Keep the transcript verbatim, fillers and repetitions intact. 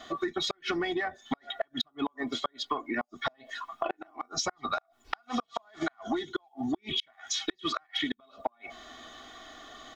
for social media, like every time you log into Facebook, you have to pay. I don't like the sound of that. At number five now, we've got WeChat. This was actually developed by